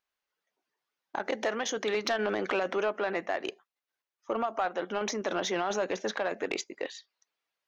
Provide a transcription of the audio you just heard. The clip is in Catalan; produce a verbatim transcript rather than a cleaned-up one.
Aquest terme s'utilitza en nomenclatura planetària; forma part dels noms internacionals d'aquestes característiques.